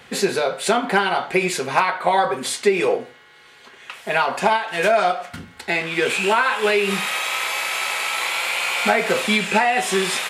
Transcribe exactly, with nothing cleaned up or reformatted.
This is a some kind of piece of high carbon steel, and I'll tighten it up, and you just lightly make a few passes